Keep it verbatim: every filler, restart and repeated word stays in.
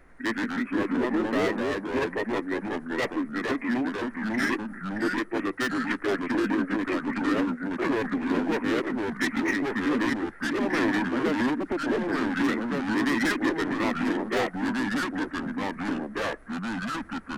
Você pode até acreditar que eu não vou dar correto, mas é a pessoa correta, meu objetivo correto. Não, meu, mas a gente tá falando, meu, eu deveria ter terminado de mandar, eu deveria ter terminado de mandar, eu deveria ter terminado.